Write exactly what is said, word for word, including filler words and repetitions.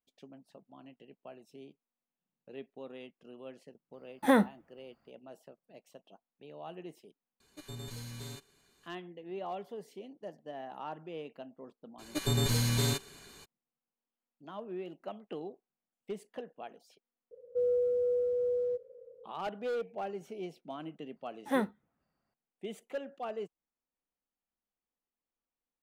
instruments of monetary policy, repo rate, reverse repo rate, huh. bank rate, M S F, et cetera. We have already seen. And we also seen that the R B I controls the monetary policy. Now we will come to fiscal policy. R B I policy is monetary policy. Huh. Fiscal policy